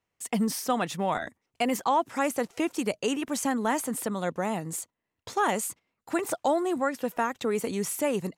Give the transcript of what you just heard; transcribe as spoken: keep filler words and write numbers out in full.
and so much more. And is all priced at fifty to eighty percent less than similar brands. Plus, Quince only works with factories that use safe and